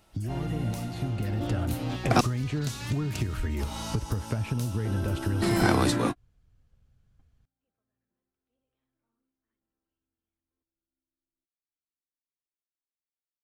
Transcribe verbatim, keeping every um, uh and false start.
You're the ones who get it done. At Grainger, we're here for you with professional-grade industrial support. I always will.